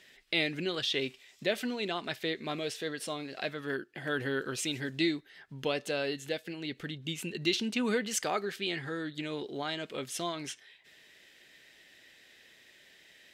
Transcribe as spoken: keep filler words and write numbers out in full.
And Vanilla Shake, definitely not my favorite, my most favorite song that I've ever heard her or seen her do, but uh, it's definitely a pretty decent addition to her discography and her, you know, lineup of songs.